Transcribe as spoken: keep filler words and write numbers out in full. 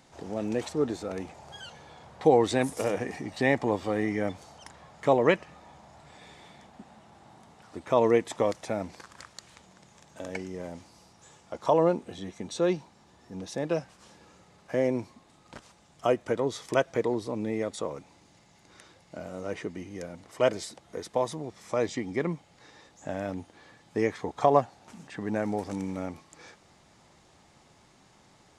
The one next to it is a poor example of a um, collarette. The collarette's got um, a, um, a collarant, as you can see, in the centre, and eight petals, flat petals on the outside. Uh, they should be uh, flat as, as possible, flat as you can get them. Um, the actual collar should be no more than um,